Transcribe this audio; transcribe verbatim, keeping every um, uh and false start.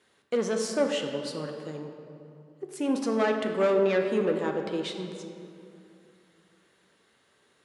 It is a sociable sort of thing. It seems to like to grow near human habitations.